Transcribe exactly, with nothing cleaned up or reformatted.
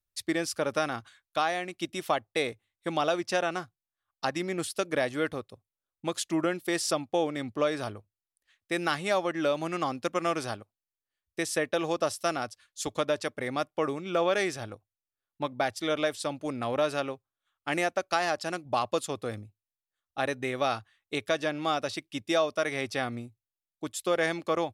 Experience करताना काय आणि किती फाटते हे मला विचारा ना. आधी मी नुसतं ग्रॅज्युएट होतो, मग स्टुडंट फेस संपवून एम्प्लॉई झालो. ते नाही आवडलं म्हणून ऑन्टरप्रेनर झालो. ते सेटल होत असतानाच सुखदाच्या प्रेमात पडून लवरही झालो. मग बॅचलर लाईफ संपवून नवरा झालो आणि आता काय अचानक बापच होतोय मी. अरे देवा, एका जन्मात असे किती अवतार घ्यायचे आम्ही. कुछ तो रहम करो.